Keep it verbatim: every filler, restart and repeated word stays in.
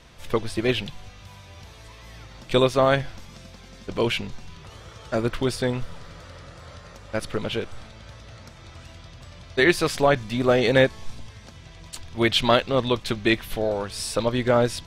Focused Evasion. Killer's Eye. Devotion. Other Twisting. That's pretty much it. There is a slight delay in it, which might not look too big for some of you guys,